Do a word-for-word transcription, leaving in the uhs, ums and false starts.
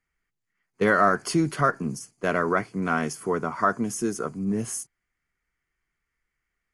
There are two tartans that are recognized for the Harknesses of Nis